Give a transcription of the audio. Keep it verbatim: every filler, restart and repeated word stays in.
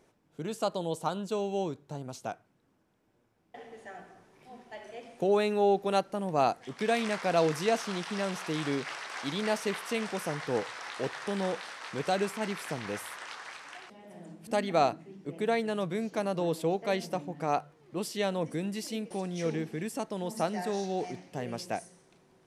ふるさとの惨状を訴えました。講演を行ったのは、ウクライナから小千谷市に避難しているイリナ・シェフチェンコさんと夫のムタルサリフさんです。ふたりはウクライナの文化などを紹介したほか、ロシアの軍事侵攻によるふるさとの惨状を訴えました。